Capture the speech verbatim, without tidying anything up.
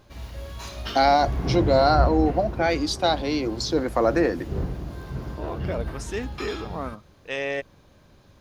a jogar o Honkai Star Rail. Você já ouviu falar dele? Ó, cara, com certeza, mano.